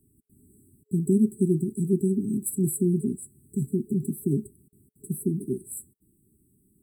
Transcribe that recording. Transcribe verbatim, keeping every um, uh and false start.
They dedicated their everyday lives to the soldiers to help them to fight, to fight this.